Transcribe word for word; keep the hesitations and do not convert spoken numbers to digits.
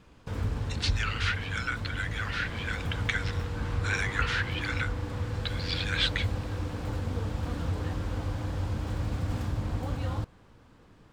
Itinéraire fluvial de la gare fluviale de Kazan à la gare fluviale de Sviajsk.